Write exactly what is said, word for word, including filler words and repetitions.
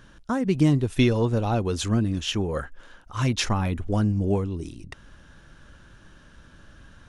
I began to feel that I was running ashore. I tried one more lead.